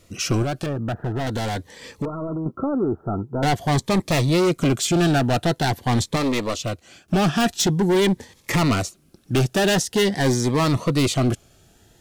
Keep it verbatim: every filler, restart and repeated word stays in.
شهرت بسزا دارد و اولین کارشان در افغانستان تهیه کلکسیون نباتات افغانستان می باشد. ما هر چی بگوییم کم است. بهتر است که از زبان خودشان